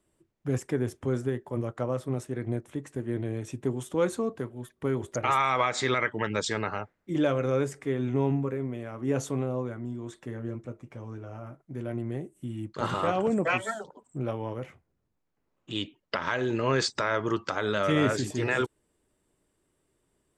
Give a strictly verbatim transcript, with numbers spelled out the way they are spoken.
Ves que después de cuando acabas una serie en Netflix te viene, si te gustó eso, te gus- puede gustar esto. Ah, va, sí, la recomendación, ajá. Y la verdad es que el nombre me había sonado de amigos que habían platicado de la, del anime y pues dije, ah, Ajá. bueno, pues la voy a ver. Y tal, ¿no? Está brutal, la Sí, verdad. sí, Si sí. tiene algo